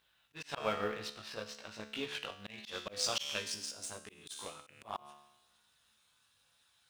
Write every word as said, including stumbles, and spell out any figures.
This, however, is possessed as a gift of nature by such places as have been described above.